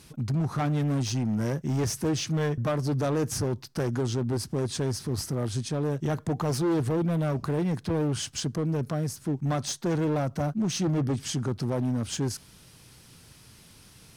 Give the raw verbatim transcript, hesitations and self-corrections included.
dmuchanie na zimne i jesteśmy bardzo dalece od tego, żeby społeczeństwo straszyć, ale jak pokazuje wojna na Ukrainie, która już, przypomnę Państwu, ma cztery lata, musimy być przygotowani na wszystko.